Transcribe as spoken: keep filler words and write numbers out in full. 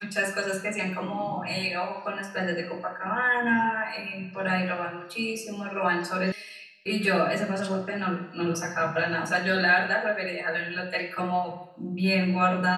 muchas cosas que hacían como eh, ojo con las playas de Copacabana, eh, por ahí roban muchísimo, roban sobre... Y yo ese pasaporte no, no lo sacaba para nada, o sea, yo la verdad preferiría dejarlo en el hotel como bien guardado